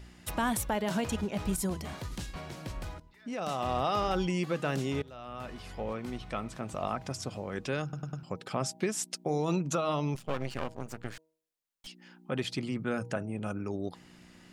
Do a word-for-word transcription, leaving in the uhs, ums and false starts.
Spaß bei der heutigen Episode. Ja, liebe Daniela, ich freue mich ganz, ganz arg, dass du heute Podcast bist und ähm, freue mich auf unser Gespräch. Heute ist die liebe Daniela Lohr